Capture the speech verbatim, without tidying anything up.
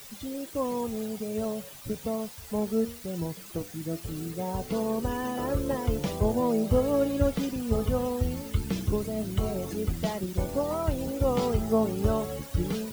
地方に逃げようふと潜っても時々が止まらない思い通りの日々をジョイン午前れいじふたりでゴインゴインゴインよ君